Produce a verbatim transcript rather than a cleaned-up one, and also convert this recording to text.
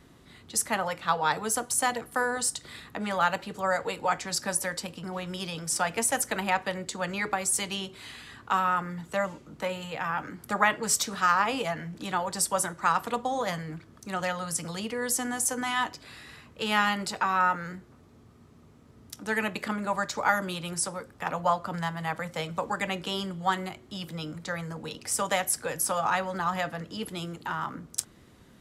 Just kind of like how I was upset at first. I mean, a lot of people are at Weight Watchers because they're taking away meetings. So I guess that's going to happen to a nearby city. Um, their, they, um, the rent was too high and, you know, it just wasn't profitable. And, you know, they're losing leaders in this and that. And um, they're going to be coming over to our meeting. So we've got to welcome them and everything. But we're going to gain one evening during the week. So that's good. So I will now have an evening um